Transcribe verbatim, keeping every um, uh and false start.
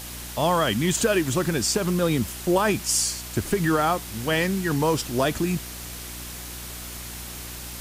All right, new study was looking at seven million flights to figure out when you're most likely